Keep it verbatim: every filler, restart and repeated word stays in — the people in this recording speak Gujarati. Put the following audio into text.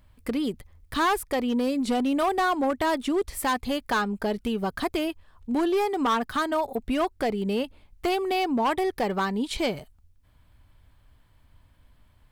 ક્રીત ખાસ કરીને જનીનોના મોટા જૂથ સાથે કામ કરતી વખતે બુલિયન માળખાનો ઉપયોગ કરીને તેમને મૉડલ કરવાની છે.